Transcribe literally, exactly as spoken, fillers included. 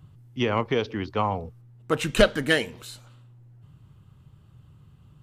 Yeah, my P S three is gone. But you kept the games.